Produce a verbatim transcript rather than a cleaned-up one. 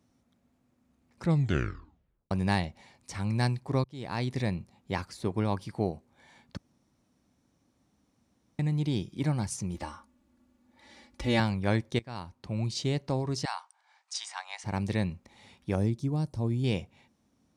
그런데 어느 날 장난꾸러기 아이들은 약속을 어기고 되는 일이 일어났습니다. 태양 열 개가 동시에 떠오르자 지상의 사람들은 열기와 더위에